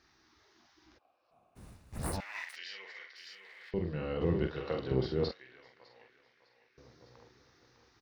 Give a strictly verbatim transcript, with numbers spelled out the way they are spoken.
форме аэробика кардиосвязка